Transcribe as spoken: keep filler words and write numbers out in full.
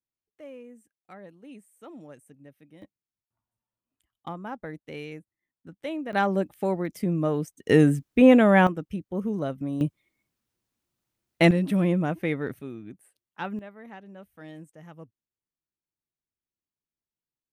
Days are at least somewhat significant. On my birthdays, the thing that I look forward to most is being around the people who love me and enjoying my favorite foods. I've never had enough friends to have a